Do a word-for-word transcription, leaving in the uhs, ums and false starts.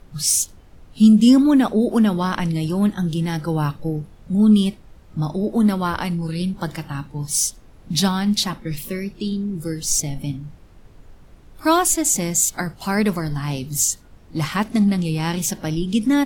Hindi mo nauunawaan ngayon ang ginagawa ko, ngunit mauunawaan mo rin pagkatapos. John chapter thirteen verse seven. Processes are part of our lives. Lahat ng nangyayari sa paligid natin